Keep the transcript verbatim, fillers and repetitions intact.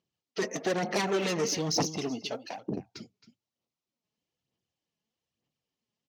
Pero acá no le decimos estilo Michoacán.